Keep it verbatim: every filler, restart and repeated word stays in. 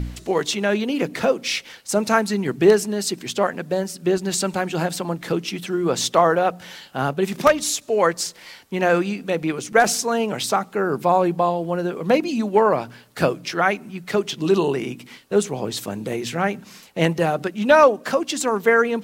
Sports, you know, you need a coach. Sometimes in your business, if you're starting a business, sometimes you'll have someone coach you through a startup. Uh, but if you played sports, you know, you, maybe it was wrestling or soccer or volleyball, one of the, or maybe you were a coach, right? You coached Little League. Those were always fun days, right? And uh, but you know, coaches are very important.